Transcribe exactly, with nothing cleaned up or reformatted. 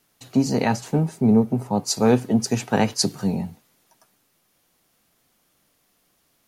diese erst fünf Minuten vor zwölf ins Gespräch zu bringen.